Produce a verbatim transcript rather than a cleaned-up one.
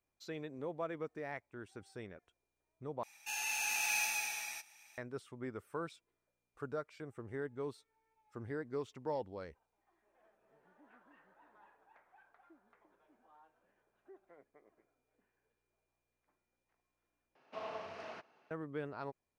seen it. Nobody but the actors have seen it. Nobody. And this will be the first production from here it goes, from here it goes to Broadway. Never been, I don't